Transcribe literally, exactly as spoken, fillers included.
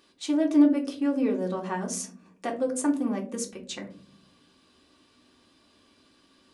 She lived in a peculiar little house that looked something like this picture.